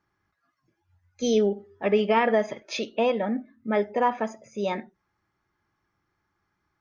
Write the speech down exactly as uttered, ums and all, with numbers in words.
Kiu rigardas ĉielon, maltrafas sian.